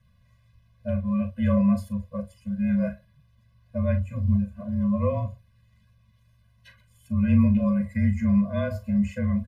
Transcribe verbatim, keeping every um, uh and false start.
درباره قیامت صحبت شده و توجه می‌فرمایید. سوره مبارکه جمعه است که میشه